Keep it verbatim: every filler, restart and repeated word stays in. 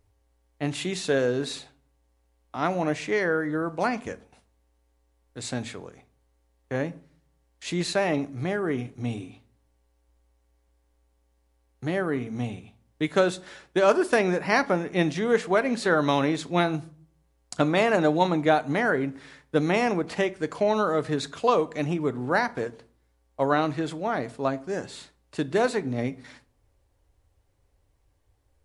And she says, I want to share your blanket, essentially. Okay? She's saying, marry me. Marry me. Because the other thing that happened in Jewish wedding ceremonies, when a man and a woman got married, the man would take the corner of his cloak and he would wrap it around his wife like this to designate